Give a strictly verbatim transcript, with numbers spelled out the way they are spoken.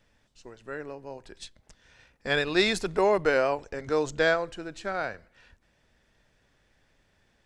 So it's very low voltage. And it leaves the doorbell and goes down to the chime.